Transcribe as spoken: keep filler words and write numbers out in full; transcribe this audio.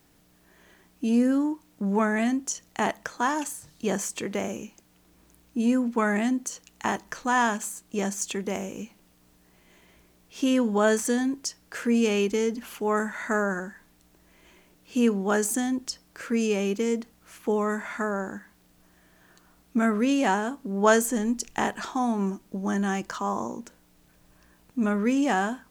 You weren't at class yesterday. You weren't at class yesterday. He wasn't created for her. He wasn't created for her. Maria wasn't at home when I called. Maria